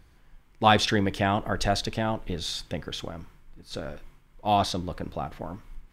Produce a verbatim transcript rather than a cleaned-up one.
live stream account, our test account, is Thinkorswim. It's a awesome looking platform.